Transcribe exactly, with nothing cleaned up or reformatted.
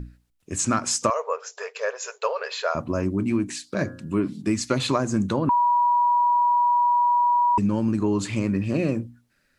It's not Starbucks, dickhead. It's a donut shop. Like, what do you expect? We're, they specialize in donuts. It normally goes hand in hand.